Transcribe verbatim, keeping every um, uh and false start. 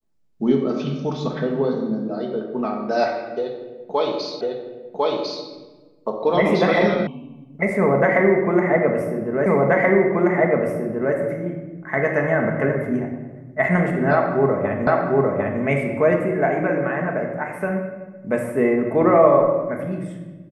ويبقى في فرصة حلوة إن اللعيبة يكون عندها احتكاك كويس كويس. فالكرة ماشي، ده حلو. المصرية. ماشي، هو ده حلو وكل حاجة، بس دلوقتي هو ده حلو وكل حاجة بس دلوقتي في حاجة تانية أنا بتكلم فيها. إحنا مش بنلعب كورة يعني بنلعب كورة يعني ماشي، كواليتي اللعيبة اللي معانا بقت أحسن، بس الكورة مفيش.